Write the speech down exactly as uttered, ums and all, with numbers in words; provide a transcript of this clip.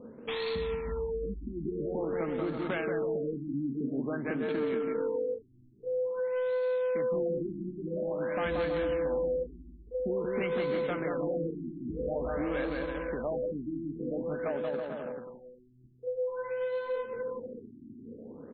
Some good friends presented to you. People find it useful. Who think of becoming a member of U S to help you do the culture.